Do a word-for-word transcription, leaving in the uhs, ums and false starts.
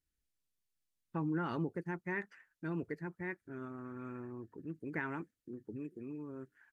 Không, nó ở một cái tháp khác, nó ở một cái tháp khác, ờ, cũng cũng cao lắm, cũng cũng